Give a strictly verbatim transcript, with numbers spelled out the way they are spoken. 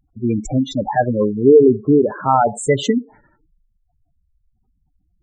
the intention of having a really good, hard session,